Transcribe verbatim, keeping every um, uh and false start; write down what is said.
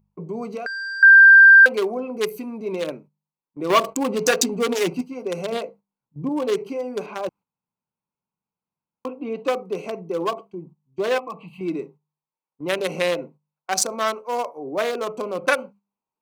duuja nge wulnge findini en nde waktuuji tati joni e kikiiɗe hee duule keewi haa ɓurɗi toɓde hedde waktu joyaɓo kikiiɗe nyande heen asaman o waylotono tan